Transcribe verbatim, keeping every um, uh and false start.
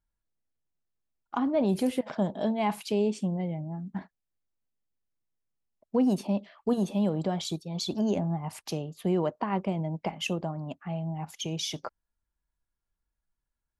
啊，那你就是很 N F J 型的人啊。我以前我以前有一段时间是 E N F J，所以我大概能感受到你 I N F J 时刻。